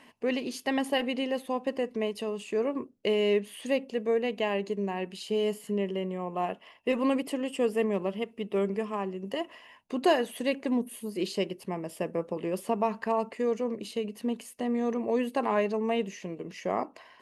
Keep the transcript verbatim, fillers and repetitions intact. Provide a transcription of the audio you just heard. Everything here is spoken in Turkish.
Böyle işte mesela biriyle sohbet etmeye çalışıyorum. Ee, sürekli böyle gerginler, bir şeye sinirleniyorlar ve bunu bir türlü çözemiyorlar. Hep bir döngü halinde. Bu da sürekli mutsuz işe gitmeme sebep oluyor. Sabah kalkıyorum, işe gitmek istemiyorum. O yüzden ayrılmayı düşündüm şu an.